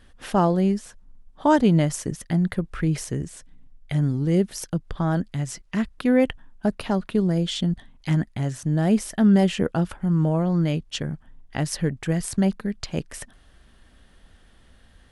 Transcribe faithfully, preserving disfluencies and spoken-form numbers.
follies, haughtinesses, and caprices, and lives upon as accurate a calculation and as nice a measure of her moral nature as her dressmaker takes